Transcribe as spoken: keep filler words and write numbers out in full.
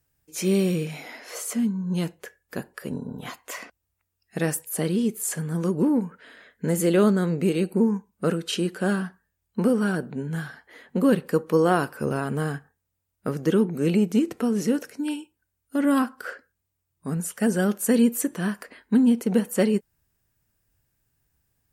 Детей все нет как нет. Раз царица на лугу, на зеленом берегу ручейка была одна, горько плакала она. Вдруг глядит, ползет к ней рак. Он сказал царице так: «Мне тебя, царица,